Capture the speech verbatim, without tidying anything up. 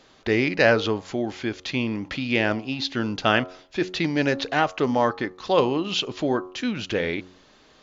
Date as of four fifteen p m Eastern Time, fifteen minutes after market close for Tuesday,